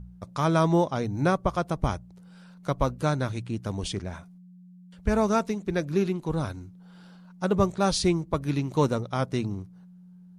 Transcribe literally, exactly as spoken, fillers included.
Akala mo ay napakatapat kapag ka nakikita mo sila. Pero ang ating pinaglilingkuran, ano bang klaseng paglilingkod ang ating